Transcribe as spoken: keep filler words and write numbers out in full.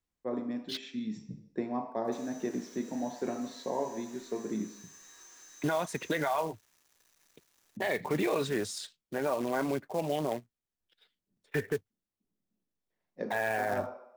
o alimento X. Tem uma página que eles ficam mostrando só vídeos sobre isso. Nossa, que legal. É, curioso isso. Legal, não é muito comum, não. É, É,